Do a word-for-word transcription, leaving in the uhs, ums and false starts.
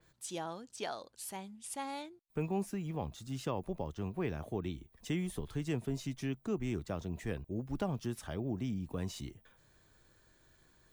九九三三。本公司以往之绩效不保证未来获利，且与所推荐分析之个别有价证券无不当之财务利益关系。